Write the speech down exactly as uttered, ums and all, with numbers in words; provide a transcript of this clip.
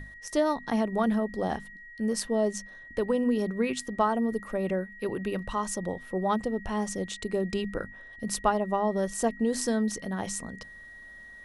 Still, I had one hope left, and this was that when we had reached the bottom of the crater, it would be impossible, for want of a passage, to go deeper, in spite of all the Saknussums in Iceland.